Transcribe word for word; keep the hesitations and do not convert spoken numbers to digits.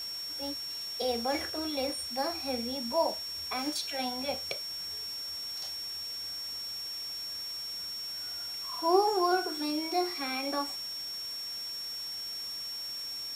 be able to lift the heavy bow and string it. Who would win the hand of